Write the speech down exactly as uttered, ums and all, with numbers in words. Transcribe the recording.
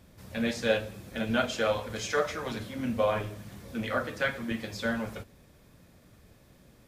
And they said, in a nutshell, if a structure was a human body, then the architect would be concerned with the